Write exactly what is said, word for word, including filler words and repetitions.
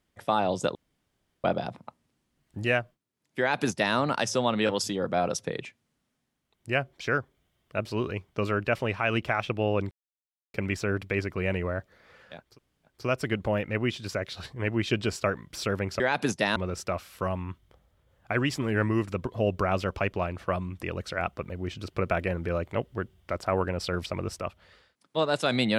files that web app. Yeah. If your app is down, I still want to be able to see your About Us page. Yeah, sure. Absolutely. Those are definitely highly cacheable and can be served basically anywhere. Yeah. So, so that's a good point. Maybe we should just actually, maybe we should just start serving some, your app is down. some of this stuff from, I recently removed the b- whole browser pipeline from the Elixir app, but maybe we should just put it back in and be like, nope, we're, that's how we're going to serve some of this stuff. Well, that's what I mean. You